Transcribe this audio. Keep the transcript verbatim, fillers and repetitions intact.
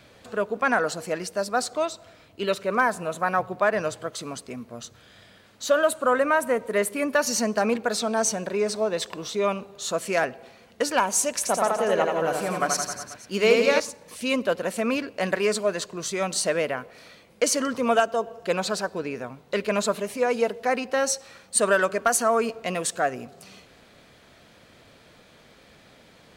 Preocupan a los socialistas vascos y los que más nos van a ocupar en los próximos tiempos. Son los problemas de trescientas sesenta mil personas en riesgo de exclusión social. Es la sexta parte de la población vasca y de ellas ciento trece mil en riesgo de exclusión severa. Es el último dato que nos ha sacudido, el que nos ofreció ayer Cáritas sobre lo que pasa hoy en Euskadi.